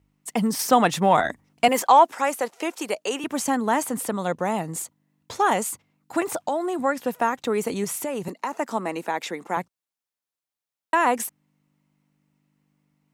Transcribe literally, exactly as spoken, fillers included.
and so much more. And is all priced at fifty to eighty percent less than similar brands. Plus, Quince only works with factories that use safe and ethical manufacturing practices. Bags